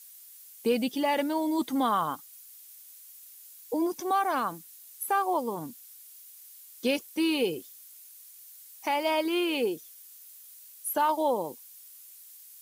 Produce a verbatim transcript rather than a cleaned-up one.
Dediklərimi unutma. Unutmaram. Sağ olun. Getdik. Hələlik. Sağ ol.